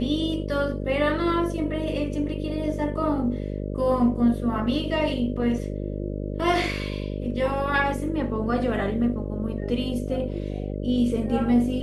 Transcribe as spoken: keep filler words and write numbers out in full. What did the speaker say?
pitos, pero no, siempre, él siempre quiere estar con, con, con su amiga y pues ay, yo a veces me pongo a llorar y me pongo muy triste y sentirme así